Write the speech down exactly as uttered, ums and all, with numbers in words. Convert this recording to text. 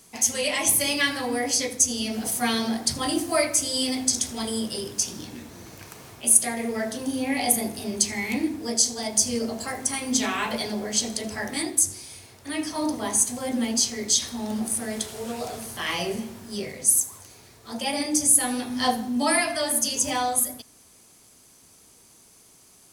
Actually, I sang on the worship team from twenty fourteen to twenty eighteen. I started working here as an intern, which led to a part-time job in the worship department, and I called Westwood my church home for a total of five years. I'll get into some of more of those details